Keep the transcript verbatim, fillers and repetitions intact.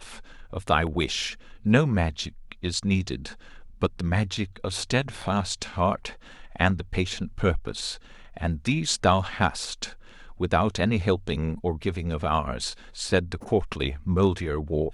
of thy wish. No magic is needed, but the magic of steadfast heart and the patient purpose, and these thou hast, without any helping or giving of ours, said the courtly Mouldier Wolf.